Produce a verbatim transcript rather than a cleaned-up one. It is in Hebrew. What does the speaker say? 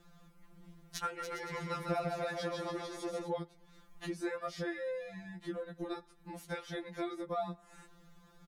כי זה מה שכאילו נקודת מפתח שנקרא לזה בה